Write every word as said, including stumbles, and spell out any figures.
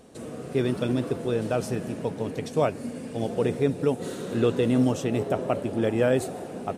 Que eventualmente pueden darse de tipo contextual, como por ejemplo lo tenemos en estas particularidades